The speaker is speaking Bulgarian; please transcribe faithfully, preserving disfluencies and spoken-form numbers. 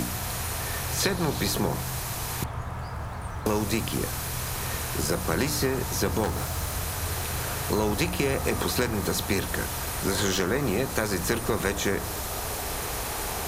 Седмо писмо. Лаодикия. Запали се за Бога. Лаодикия е последната спирка. За съжаление, тази църква вече